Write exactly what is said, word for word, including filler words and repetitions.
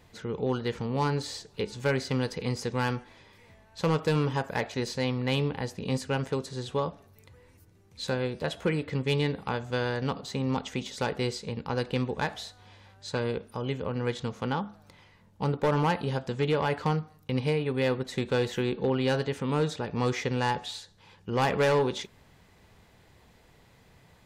through all the different ones. It's very similar to Instagram. Some of them have actually the same name as the Instagram filters as well. So that's pretty convenient. I've uh, not seen much features like this in other gimbal apps, so I'll leave it on original for now. On the bottom right, you have the video icon. In here, you'll be able to go through all the other different modes like motion lapse, light rail, which